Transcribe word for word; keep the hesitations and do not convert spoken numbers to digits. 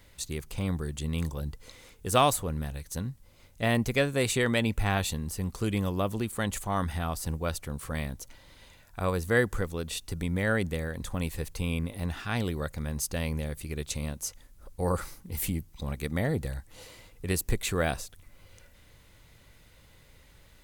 University of Cambridge in England, is also in medicine, and together they share many passions, including a lovely French farmhouse in western France. I was very privileged to be married there in twenty fifteen and highly recommend staying there if you get a chance, or if you want to get married there. It is picturesque.